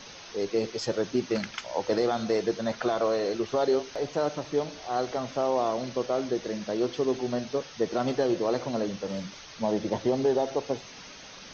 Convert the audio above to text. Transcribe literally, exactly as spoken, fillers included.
eh, que, que se repiten o que deban de, de tener claro el usuario. Esta adaptación ha alcanzado a un total de treinta y ocho documentos de trámites habituales con el ayuntamiento. Modificación de datos personales